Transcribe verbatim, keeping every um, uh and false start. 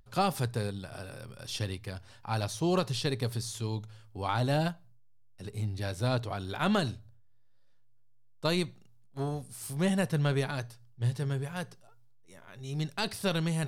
ثقافة الشركة، على صورة الشركة في السوق، وعلى الإنجازات وعلى العمل. طيب، وفي مهنة المبيعات، مهنة المبيعات يعني من أكثر المهن